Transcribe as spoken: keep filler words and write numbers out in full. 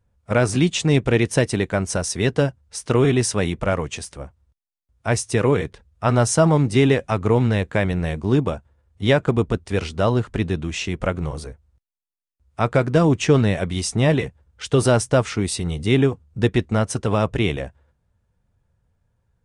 Различные прорицатели конца света строили свои пророчества. Астероид, а на самом деле огромная каменная глыба, якобы подтверждал их предыдущие прогнозы. А когда ученые объясняли, что за оставшуюся неделю до пятнадцатого апреля